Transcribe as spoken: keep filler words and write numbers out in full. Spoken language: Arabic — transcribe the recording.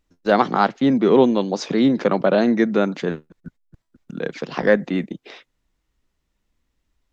زي ما احنا عارفين بيقولوا ان المصريين كانوا برقان جدا في في الحاجات دي دي